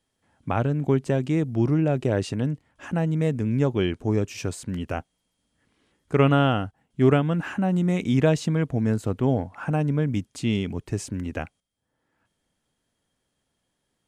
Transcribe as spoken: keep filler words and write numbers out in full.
마른 골짜기에 물을 나게 하시는 하나님의 능력을 보여주셨습니다. 그러나 요람은 하나님의 일하심을 보면서도 하나님을 믿지 못했습니다.